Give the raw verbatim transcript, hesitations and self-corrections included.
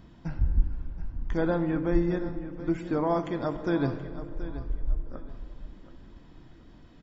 كلم يبين ذو اشتراك أبطله.